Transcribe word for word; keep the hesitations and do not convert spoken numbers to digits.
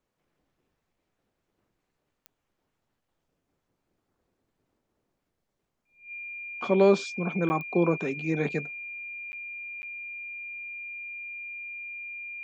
خلاص نروح نلعب كورة تأجيرة كده.